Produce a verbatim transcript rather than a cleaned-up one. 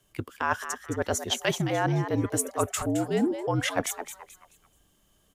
gebracht, über das wir sprechen werden, denn du bist Autorin und schreibst